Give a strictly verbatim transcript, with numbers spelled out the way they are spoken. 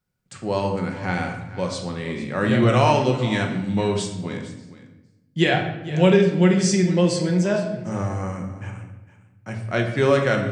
twelve and a half plus one eighty. Are you at all looking at most wins? Yeah. yeah. What is what do you see the most wins at? Uh, I I feel like I'm